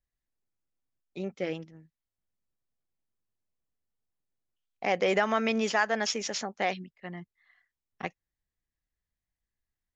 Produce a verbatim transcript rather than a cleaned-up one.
Entendo. É, daí dá uma amenizada na sensação térmica, né? A-